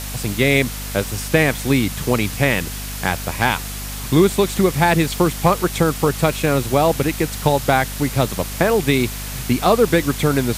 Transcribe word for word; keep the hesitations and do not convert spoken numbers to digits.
passing game as the Stamps lead twenty ten at the half. Lewis looks to have had his first punt return for a touchdown as well, but it gets called back because of a penalty. The other big return in this